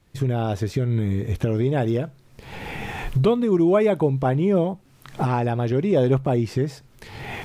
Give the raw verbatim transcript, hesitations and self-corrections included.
Es una sesión eh, extraordinaria, donde Uruguay acompañó a la mayoría de los países